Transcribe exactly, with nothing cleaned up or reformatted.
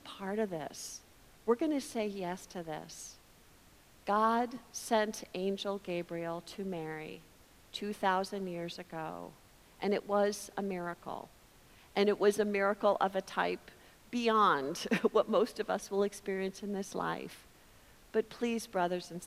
part of this. We're going to say yes to this. God sent Angel Gabriel to Mary two thousand years ago, and it was a miracle. And it was a miracle of a type beyond what most of us will experience in this life. But please, brothers and